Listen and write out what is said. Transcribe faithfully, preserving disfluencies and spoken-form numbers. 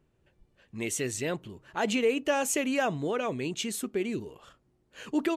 Nesse exemplo, a direita seria moralmente superior. O que eu